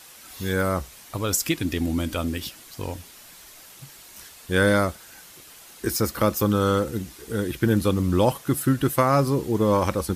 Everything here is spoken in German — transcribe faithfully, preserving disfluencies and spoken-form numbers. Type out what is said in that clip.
Ja. Aber es geht in dem Moment dann nicht. So. Ja, ja. Ist das gerade so eine, äh, ich bin in so einem Loch gefühlte Phase oder hat das mit